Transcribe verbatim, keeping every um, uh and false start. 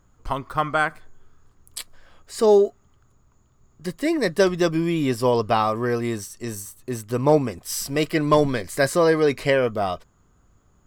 Punk comeback? So, the thing that W W E is all about really is is is the moments, making moments. That's all they really care about.